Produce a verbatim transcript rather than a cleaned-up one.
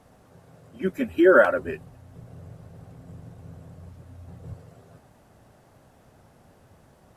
You can hear out of it.